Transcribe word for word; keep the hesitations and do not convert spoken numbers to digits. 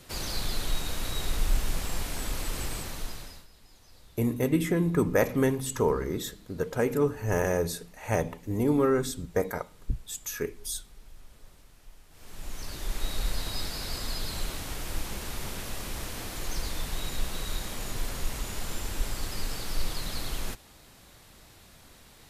In addition to Batman stories, the title has had numerous backup strips.